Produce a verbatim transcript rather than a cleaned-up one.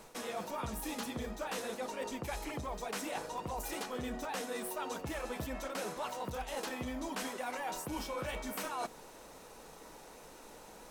Вам сентиментально, я в рэпе как рыба в воде. Попал в сеть моментально из самых первых интернет-баттлов до этой минуты. Я рэп слушал, рэп писал.